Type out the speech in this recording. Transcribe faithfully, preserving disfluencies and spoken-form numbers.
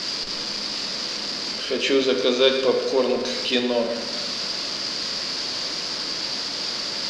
Хочу заказать попкорн к кино.